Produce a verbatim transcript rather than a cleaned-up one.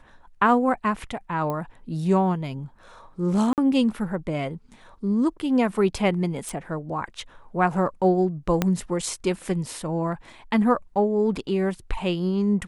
hour after hour, yawning, longing for her bed, looking every ten minutes at her watch, while her old bones were stiff and sore, and her old ears pained